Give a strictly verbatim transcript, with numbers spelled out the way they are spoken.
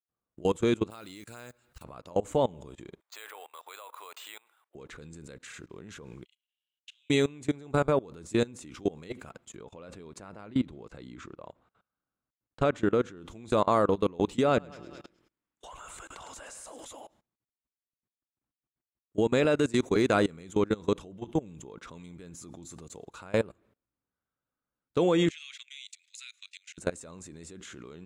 我催促他离开，他把刀放回去。接着我们回到客厅，我沉浸在齿轮声里。明轻轻拍拍我的肩，起初我没感觉，后来他又加大力度，我才意识到。他指了指通向二楼的楼梯，按住。我们分头再搜搜。我没来得及回答，也没做任何头部动作，程明便自顾自地走开了。等我意识到程明已经不在客厅时，才想起那些齿轮